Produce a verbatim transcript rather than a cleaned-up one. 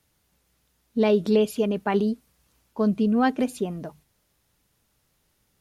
La Iglesia nepalí continúa creciendo.